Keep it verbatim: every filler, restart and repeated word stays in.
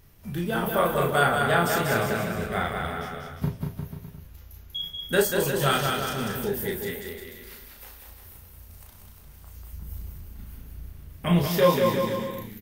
Do y'all fuck with the Bible? Y'all see y'all fuck with the Bible? Let's go to John twenty-four fifteen. I'm going to show you